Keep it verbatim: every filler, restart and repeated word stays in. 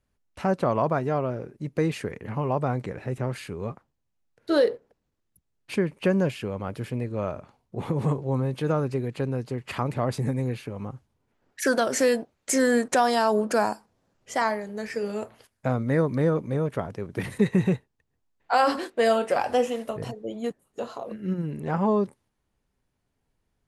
他找老板要了一杯水，然后老板给了他一条蛇，对，是真的蛇吗？就是那个我我我们知道的这个真的就是长条形的那个蛇吗？是的，是是张牙舞爪、吓人的蛇呃，没有没有没有爪，对不对？啊，没有爪，但是你懂它对，的意思就好了。嗯，然后